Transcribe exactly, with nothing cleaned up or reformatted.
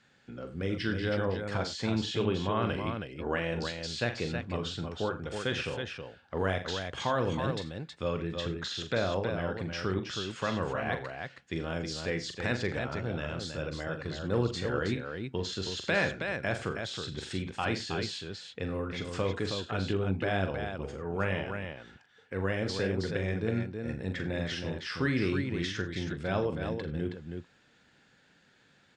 Major General Qasem Soleimani, Iran's second most important official, Iraq's parliament voted to expel American troops from Iraq. The United States Pentagon announced that America's military will suspend efforts to defeat ISIS in order to focus on doing battle with Iran. Iran said it would abandon an international treaty restricting development of nuclear